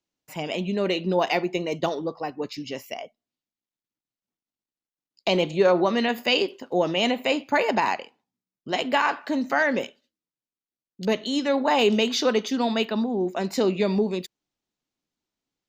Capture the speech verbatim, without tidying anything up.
him, and you know to ignore everything that don't look like what you just said. And if you're a woman of faith or a man of faith, pray about it. Let God confirm it. But either way, make sure that you don't make a move until you're moving